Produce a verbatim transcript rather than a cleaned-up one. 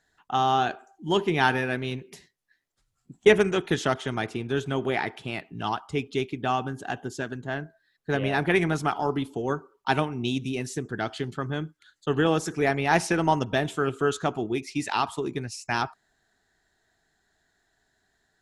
Uh, looking at it, I mean, given the construction of my team, there's no way I can't not take J K. Dobbins at the seven ten. Because, I yeah. mean, I'm getting him as my R B four. I don't need the instant production from him. So, realistically, I mean, I sit him on the bench for the first couple of weeks. He's absolutely going to snap